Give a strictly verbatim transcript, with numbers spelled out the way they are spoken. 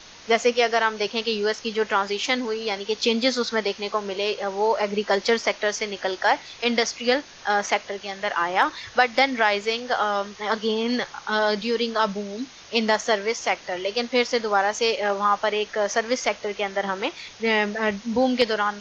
जैसे कि अगर हम देखें कि यूएस की जो ट्रांजिशन हुई यानी कि चेंजेस उसमें देखने को मिले, वो एग्रीकल्चर सेक्टर से निकलकर इंडस्ट्रियल सेक्टर के अंदर आया, but then rising again during a boom in the service sector. लेकिन फिर से दोबारा से वहाँ पर एक सर्विस सेक्टर के अंदर हमें बूम के दौरान